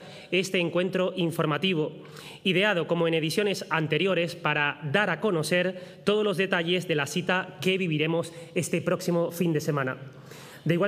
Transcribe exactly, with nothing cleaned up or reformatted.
este encuentro informativo, ideado como en ediciones anteriores para dar a conocer todos los detalles de la cita que viviremos este próximo fin de semana. De igual